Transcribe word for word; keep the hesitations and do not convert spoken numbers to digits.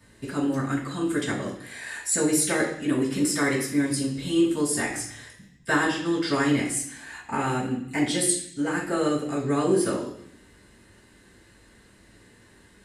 become more uncomfortable. So we start, you know, we can start experiencing painful sex, vaginal dryness, um, and just lack of arousal.